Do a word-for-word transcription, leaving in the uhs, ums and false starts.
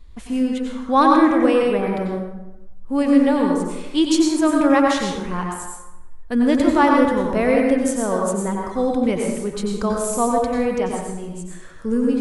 Refuge wandered away at random. Who even knows, each in his own direction perhaps, and little by little buried themselves in that cold mist which engulfs solitary destinies, gloomy